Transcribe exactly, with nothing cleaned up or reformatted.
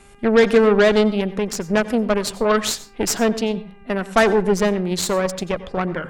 Your regular Red Indian thinks of nothing but his horse, his hunting, and a fight with his enemies so as to get plunder.